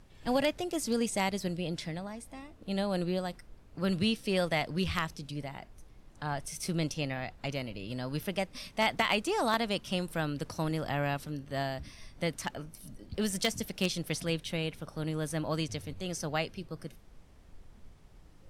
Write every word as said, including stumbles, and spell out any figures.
And what I think is really sad is when we internalize that, you know, when we're like, when we feel that we have to do that uh, to, to maintain our identity, you know, we forget that the idea, a lot of it came from the colonial era, from the, the t- it was a justification for slave trade, for colonialism, all these different things. So white people could